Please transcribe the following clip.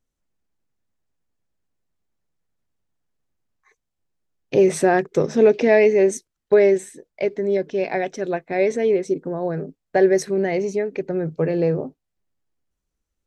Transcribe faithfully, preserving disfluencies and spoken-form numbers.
Exacto, solo que a veces pues he tenido que agachar la cabeza y decir como, bueno, tal vez fue una decisión que tomé por el ego.